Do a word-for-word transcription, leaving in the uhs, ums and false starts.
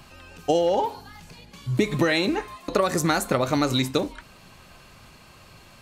O Big Brain. No trabajes más, trabaja más listo.